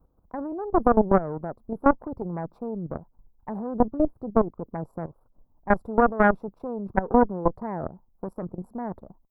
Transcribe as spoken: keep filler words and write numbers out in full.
I remember very well that before quitting my chamber, I held a brief debate with myself as to whether I should change my ordinary attire for something smarter.